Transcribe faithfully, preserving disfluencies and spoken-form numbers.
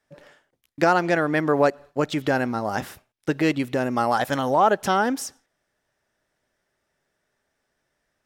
God, I'm going to remember what, what you've done in my life, the good you've done in my life. And a lot of times,